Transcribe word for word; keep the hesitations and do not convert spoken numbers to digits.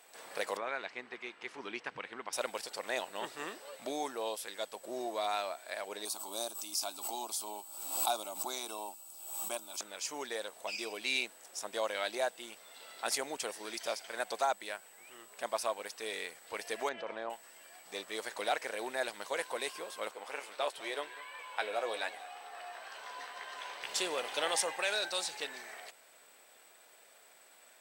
Recordarle a la gente que, que futbolistas, por ejemplo, pasaron por estos torneos, ¿no? Uh-huh. Bulos, el Gato Cuba, Aurelio Saccoberti, Saldo Corso, Álvaro Ampuero, Werner Schuller, Juan Diego Lee, Santiago Regaliati. Han sido muchos los futbolistas, Renato Tapia, uh-huh. que han pasado por este, por este buen torneo del playoff escolar que reúne a los mejores colegios o a los que mejores resultados tuvieron a lo largo del año. Sí, bueno, que no nos sorprende entonces que